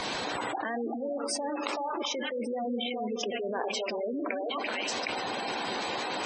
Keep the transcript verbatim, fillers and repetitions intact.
And water should be the only thing we give you that to drink.